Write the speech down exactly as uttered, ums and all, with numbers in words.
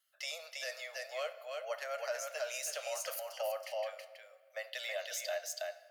team, then you then work, work whatever, whatever has the least amount of thought, thought to mentally understand. understand.